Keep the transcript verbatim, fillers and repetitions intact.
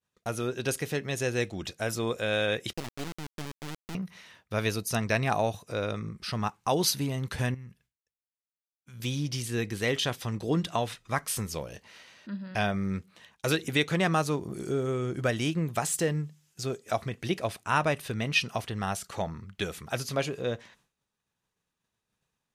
Also das gefällt mir sehr, sehr gut. Also äh, ich bin, weil wir sozusagen dann ja auch ähm, schon mal auswählen können, wie diese Gesellschaft von Grund auf wachsen soll. Mhm. Ähm, also wir können ja mal so äh, überlegen, was denn so auch mit Blick auf Arbeit für Menschen auf den Mars kommen dürfen. Also zum Beispiel äh,